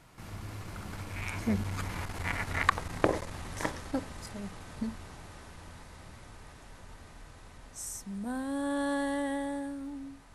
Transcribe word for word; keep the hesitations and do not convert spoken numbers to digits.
Hmm. Oh, sorry. Hmm. Smile.